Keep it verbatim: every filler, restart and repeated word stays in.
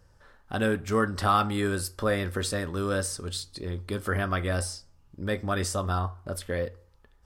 I know Jordan Tomu is playing for Saint Louis, which is good for him, I guess. Make money somehow. That's great.